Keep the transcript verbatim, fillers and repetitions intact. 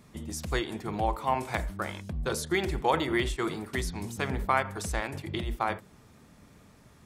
display into a more compact frame. The screen-to-body ratio increased from seventy-five percent to eighty-five percent.